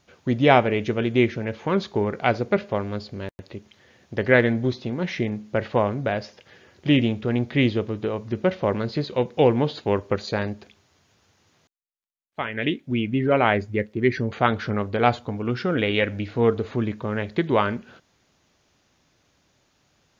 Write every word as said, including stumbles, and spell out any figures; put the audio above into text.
with the average validation F one score as a performance metric. The gradient boosting machine performed best, leading to an increase of the, of the performances of almost four percent. Finally, we visualized the activation function of the last convolution layer before the fully connected one,